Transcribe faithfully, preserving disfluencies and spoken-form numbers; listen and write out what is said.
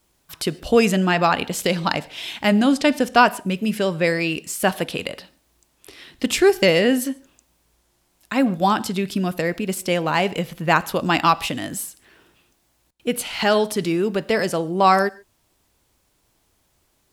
to poison my body to stay alive. And those types of thoughts make me feel very suffocated. The truth is, I want to do chemotherapy to stay alive if that's what my option is. It's hell to do, but there is a large